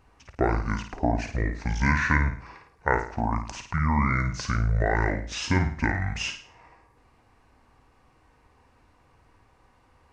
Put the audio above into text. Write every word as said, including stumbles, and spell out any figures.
by his personal physician after experiencing mild symptoms.